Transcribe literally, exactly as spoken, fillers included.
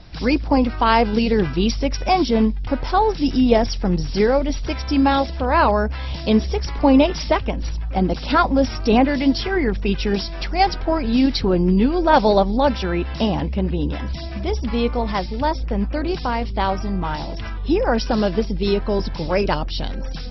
three point five liter V six engine propels the E S from zero to sixty miles per hour in six point eight seconds, and the countless standard interior features transport you to a new level of luxury and convenience. This vehicle has less than thirty-five thousand miles. Here are some of this vehicle's great options: